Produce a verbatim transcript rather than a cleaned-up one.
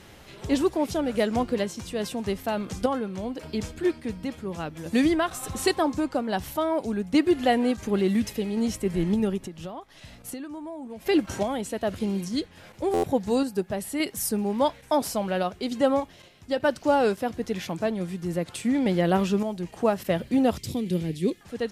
Et je vous confirme également que la situation des femmes dans le monde est plus que déplorable. Le huit mars, c'est un peu comme la fin ou le début de l'année pour les luttes féministes et des minorités de genre. C'est le moment où l'on fait le point et cet après-midi, on vous propose de passer ce moment ensemble. Alors évidemment, il n'y a pas de quoi faire péter le champagne au vu des actus, mais il y a largement de quoi faire une heure trente de radio. Peut-être